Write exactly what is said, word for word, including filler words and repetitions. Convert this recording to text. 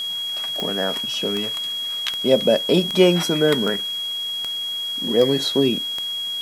Pull it out and show you. Yeah, but eight gigs of memory. Really sweet.